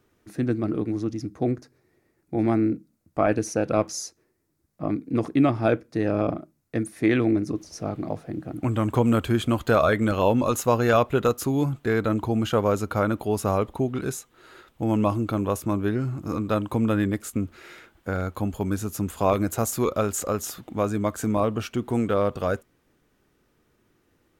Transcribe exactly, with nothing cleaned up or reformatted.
findet man irgendwo so diesen Punkt, wo man beide Setups ähm, noch innerhalb der Empfehlungen sozusagen aufhängen kann. Und dann kommt natürlich noch der eigene Raum als Variable dazu, der dann komischerweise keine große Halbkugel ist, wo man machen kann, was man will. Und dann kommen dann die nächsten äh, Kompromisse zum Fragen. Jetzt hast du als, als quasi Maximalbestückung da drei